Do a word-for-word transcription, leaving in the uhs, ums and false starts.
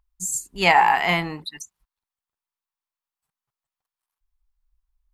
Yeah, and just